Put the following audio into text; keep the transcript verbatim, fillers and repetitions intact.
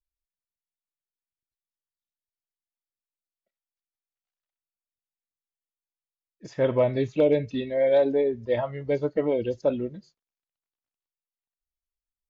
Servando y Florentino era el de déjame un beso que me dure hasta el lunes.